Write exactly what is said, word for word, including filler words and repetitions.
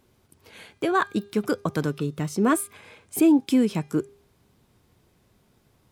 ではいっきょくお届けいたします。せんきゅうひゃく